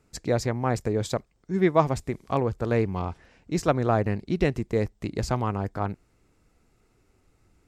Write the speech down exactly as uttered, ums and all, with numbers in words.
Keski-Aasian maista, joissa hyvin vahvasti aluetta leimaa islamilainen identiteetti ja samaan aikaan